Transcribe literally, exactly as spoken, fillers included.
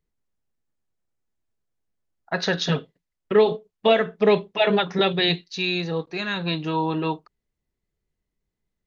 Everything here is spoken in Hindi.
अच्छा अच्छा। प्रॉपर प्रॉपर मतलब एक चीज होती है ना कि जो लोग